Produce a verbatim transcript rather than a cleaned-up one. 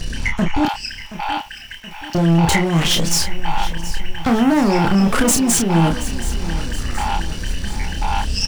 Burned to ashes. Alone on Christmas Eve.